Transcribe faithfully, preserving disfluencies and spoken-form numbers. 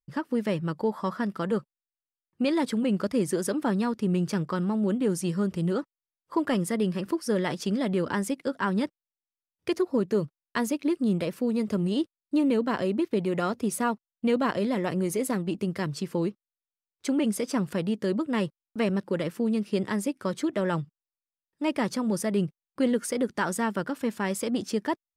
khắc vui vẻ mà cô khó khăn có được. Miễn là chúng mình có thể dựa dẫm vào nhau thì mình chẳng còn mong muốn điều gì hơn thế nữa. Khung cảnh gia đình hạnh phúc giờ lại chính là điều An Dích ước ao nhất. Kết thúc hồi tưởng, An Dích liếc nhìn đại phu nhân thầm nghĩ, nhưng nếu bà ấy biết về điều đó thì sao? Nếu bà ấy là loại người dễ dàng bị tình cảm chi phối, chúng mình sẽ chẳng phải đi tới bước này. Vẻ mặt của đại phu nhân khiến An Dích có chút đau lòng. Ngay cả trong một gia đình, quyền lực sẽ được tạo ra và các phe phái sẽ bị chia cắt,